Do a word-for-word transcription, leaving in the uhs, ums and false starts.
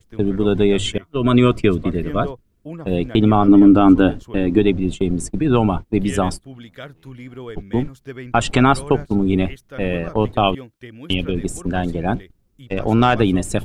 Tabii burada yaşayan Romaniot Yahudileri var. E, kelime anlamından da e, görebileceğimiz gibi Roma ve Bizans toplum. Aşkenaz toplumu yine e, Orta Avrupa bölgesinden gelen. E, onlar da yine Sef